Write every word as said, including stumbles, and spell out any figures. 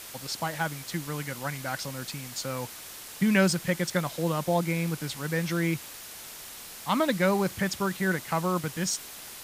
despite having two really good running backs on their team. So who knows if Pickett's going to hold up all game with this rib injury. I'm going to go with Pittsburgh here to cover, but this